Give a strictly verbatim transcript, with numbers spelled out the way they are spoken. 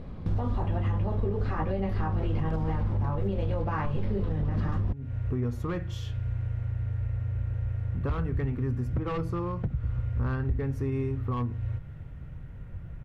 ต้องขอโทษทานโทษคุณลูกค้าด้วยนะคะพอดีทางโรงแรมของเราไม่มีนโยบายให้คืนเงินนะคะ Do your switch done. You can increase the speed also, and you can see from